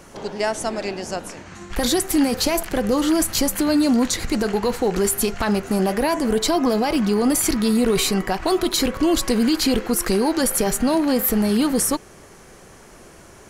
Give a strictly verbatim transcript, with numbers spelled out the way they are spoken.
Для самореализации. Торжественная часть продолжилась чествованием лучших педагогов области. Памятные награды вручал глава региона Сергей Ерощенко. Он подчеркнул, что величие Иркутской области основывается на ее высоком